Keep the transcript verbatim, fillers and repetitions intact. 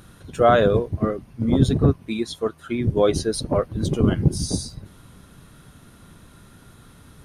Trio, or musical piece for three voices or instruments.